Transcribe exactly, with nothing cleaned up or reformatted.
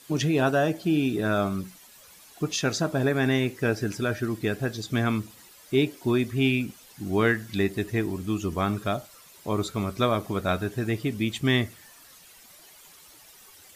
मुझे याद आया कि अ, कुछ अर्सा पहले मैंने एक सिलसिला शुरू किया था जिसमें हम एक कोई भी वर्ड लेते थे उर्दू ज़ुबान का और उसका मतलब आपको बताते थे। देखिए बीच में